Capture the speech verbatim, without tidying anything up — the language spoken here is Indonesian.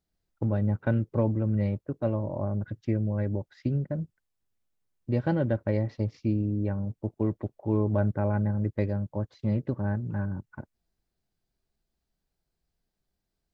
kebanyakan problemnya itu kalau anak kecil mulai boxing kan, dia kan ada kayak sesi yang pukul-pukul bantalan yang dipegang coachnya itu kan. Nah,